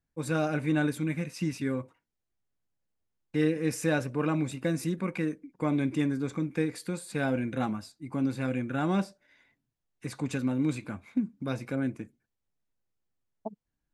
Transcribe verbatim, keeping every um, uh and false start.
O sea, al final es un ejercicio que eh, se hace por la música en sí, porque cuando entiendes los contextos se abren ramas y cuando se abren ramas escuchas más música, básicamente.